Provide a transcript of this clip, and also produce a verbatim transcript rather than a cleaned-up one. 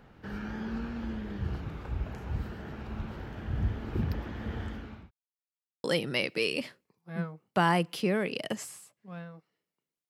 Maybe. Wow. Bi-curious. Wow.